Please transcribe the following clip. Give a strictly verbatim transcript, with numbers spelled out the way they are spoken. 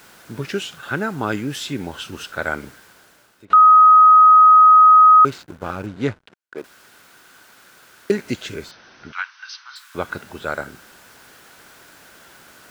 بہٕ چھُس ہنا مایوٗسی محسوٗس کران أسۍ واریاہ ییٚلہِ تہِ چھِ أسۍ گاڑنس منٛز وقت گُزاران